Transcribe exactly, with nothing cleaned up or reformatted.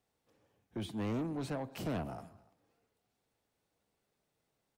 whose name was Elkanah.